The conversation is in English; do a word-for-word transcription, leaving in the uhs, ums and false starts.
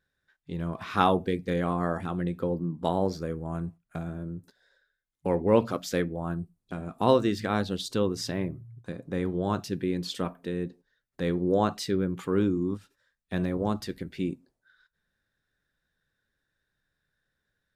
you know, how big they are, or how many golden balls they won, um, or World Cups they won. Uh, all of these guys are still the same. They, they want to be instructed, they want to improve, and they want to compete.